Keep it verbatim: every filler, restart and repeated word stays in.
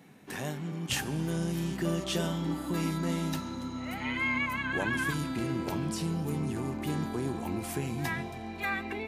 弹出了一个张惠妹，王妃变王静，温柔变回王妃。